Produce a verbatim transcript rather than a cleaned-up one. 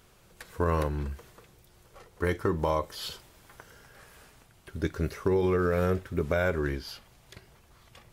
from breaker box to the controller and to the batteries.